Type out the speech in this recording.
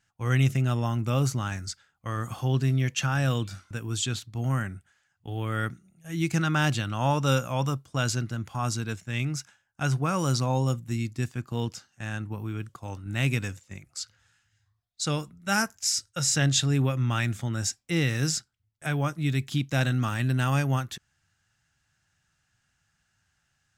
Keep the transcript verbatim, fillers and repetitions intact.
or anything along those lines, or holding your child that was just born, or you can imagine all the all the pleasant and positive things, as well as all of the difficult and what we would call negative things. So that's essentially what mindfulness is. I want you to keep that in mind, and now I want to